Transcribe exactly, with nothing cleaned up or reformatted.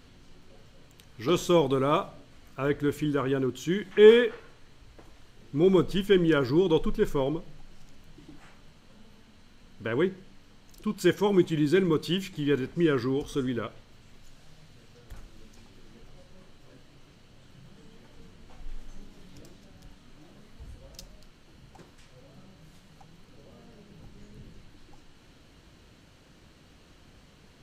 Je sors de là, avec le fil d'Ariane au-dessus, et mon motif est mis à jour dans toutes les formes. Ben oui, toutes ces formes utilisaient le motif qui vient d'être mis à jour, celui-là.